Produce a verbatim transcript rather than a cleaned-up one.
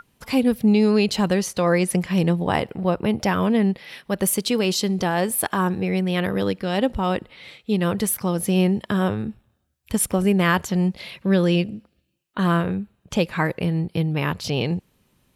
kind of knew each other's stories and kind of what, what went down and what the situation does. Um, Mary and Leanne are really good about, you know, disclosing, um, disclosing that and really, um, take heart in, in matching.